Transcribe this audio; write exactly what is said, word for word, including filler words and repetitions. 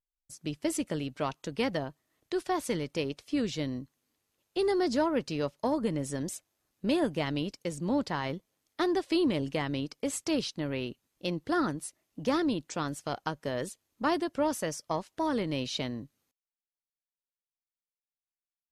must be physically brought together to facilitate fusion. In a majority of organisms, male gamete is motile and the female gamete is stationary. In plants, gamete transfer occurs by the process of pollination.